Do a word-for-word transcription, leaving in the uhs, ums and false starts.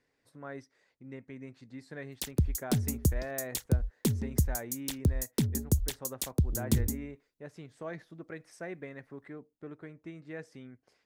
Mas independente disso, né, a gente tem que ficar sem festa, sem sair, né, mesmo com o pessoal da faculdade ali, e assim, só estudo pra gente sair bem, né, foi o que eu, pelo que eu entendi, assim.